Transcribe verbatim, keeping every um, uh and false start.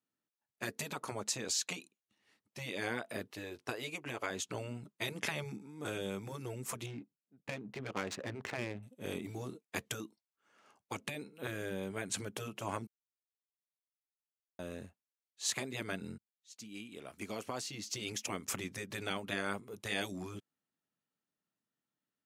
at det, der kommer til at ske, det er, at øh, der ikke bliver rejst nogen anklage øh, mod nogen, fordi den, de vil rejse anklage øh, imod, er død. Og den øh, mand, som er død, det var ham, øh, Skandiamanden Stig E., eller vi kan også bare sige Stig Engstrøm, fordi det, det navn, der er, der er ude.